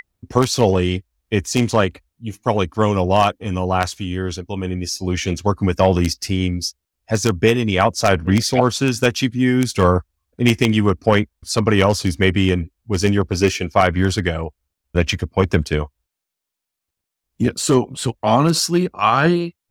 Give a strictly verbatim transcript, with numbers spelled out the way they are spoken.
personally, it seems like you've probably grown a lot in the last few years implementing these solutions, working with all these teams. Has there been any outside resources that you've used or anything you would point somebody else who's maybe in, was in your position five years ago that you could point them to? Yeah. So, so honestly, I,